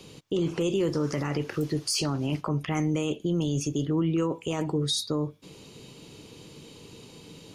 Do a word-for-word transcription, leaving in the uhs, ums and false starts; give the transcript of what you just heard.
Il periodo della riproduzione comprende i mesi di luglio e agosto.